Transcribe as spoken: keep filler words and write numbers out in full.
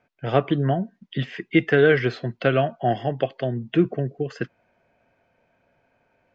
Rapidement, il fait étalage de son talent en remportant deux concours cette année.